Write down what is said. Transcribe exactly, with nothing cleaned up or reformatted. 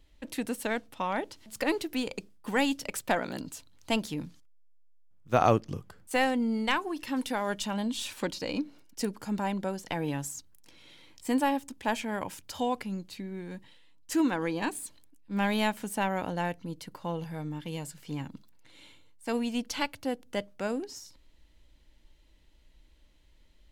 to the third part. It's going to be a great experiment. Thank you. The outlook. So now we come to our challenge for today, to combine both areas. Since I have the pleasure of talking to two Marias, Maria Fusaro allowed me to call her Maria Sofia. So we detected that both